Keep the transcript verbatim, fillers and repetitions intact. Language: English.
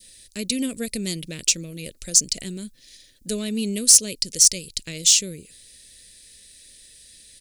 I do not recommend matrimony at present to Emma, though I mean no slight to the state, I assure you.